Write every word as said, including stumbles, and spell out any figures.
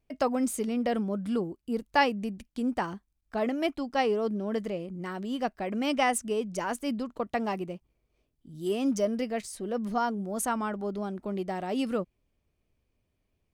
ತಗೊಂಡ್ ಸಿಲಿಂಡರ್ ಮೊದ್ಲು ಇರ್ತಾ ಇದ್ದಿದ್ಕಿಂತ ಕಡ್ಮೆ ತೂಕ ಇರೋದ್ ನೋಡುದ್ರೆ ನಾವೀಗ ಕಡ್ಮೆ ಗ್ಯಾಸ್‌ಗೆ ಜಾಸ್ತಿ ದುಡ್ಡ್ ಕೊಟ್ಟಂಗಾಗಿದೆ. ಏನ್ ಜನ್ರಿಗಷ್ಟ್ ಸುಲಭ್ವಾಗ್ ಮೋಸ ಮಾಡ್ಬೋದು ಅನ್ಕೊಂಡಿದಾರ ಇವ್ರು!